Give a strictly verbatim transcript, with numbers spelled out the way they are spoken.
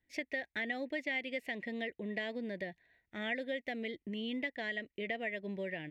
ദേശത്ത് അനൗപചാരിക സംഘങ്ങൾ ഉണ്ടാകുന്നത് ആളുകൾ തമ്മിൽ നീണ്ട കാലം ഇടപഴകുമ്പോഴാണ്.